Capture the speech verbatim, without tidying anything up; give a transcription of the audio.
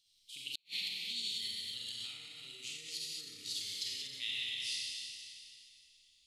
She began, but the hard closures bruised her tender hands.